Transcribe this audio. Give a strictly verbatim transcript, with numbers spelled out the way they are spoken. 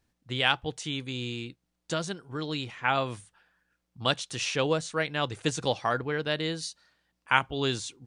the Apple T V doesn't really have much to show us right now. The physical hardware, that is. Apple is